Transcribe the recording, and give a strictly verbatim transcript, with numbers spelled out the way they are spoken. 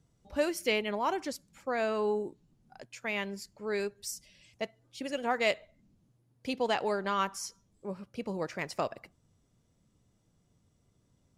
posted in a lot of just pro-trans groups that she was going to target people that were not people who were transphobic.